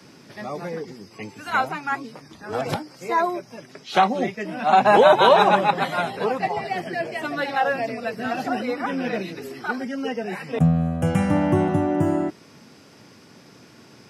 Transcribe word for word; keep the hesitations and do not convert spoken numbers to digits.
Shahu Shahu